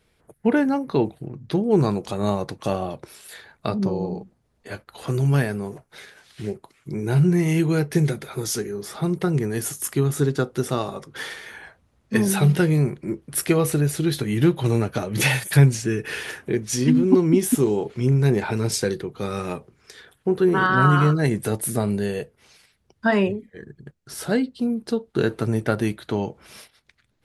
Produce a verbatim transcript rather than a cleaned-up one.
これなんかこうどうなのかなとか、あうん。と、いや、この前あの、もう何年英語やってんだって話だけど、三単元の S 付け忘れちゃってさ、とかえ、三うん。単元付け忘れする人いるこの中みたいな感じで、え自分のミスをみんなに話したりとか、本当に何気あない雑談で、あ、はい。最近ちょっとやったネタでいくと、